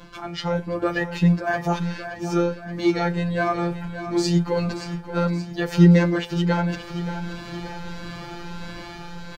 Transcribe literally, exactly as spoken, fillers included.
anschalten oder wegklingt, einfach diese mega geniale Musik und ähm, ja, viel mehr möchte ich gar nicht.